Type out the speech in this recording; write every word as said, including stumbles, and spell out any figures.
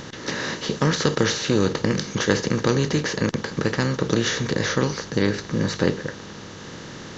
He also pursued an interest in politics and began publishing a short-lived newspaper.